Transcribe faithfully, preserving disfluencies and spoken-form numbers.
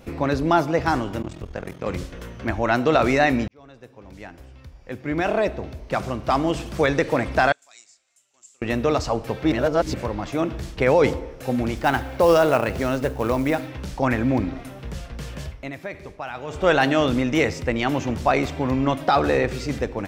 rincones más lejanos de nuestro territorio, mejorando la vida de millones de colombianos. El primer reto que afrontamos fue el de conectar al país, construyendo las autopistas de información que hoy comunican a todas las regiones de Colombia con el mundo. En efecto, para agosto del año dos mil diez teníamos un país con un notable déficit de conexión.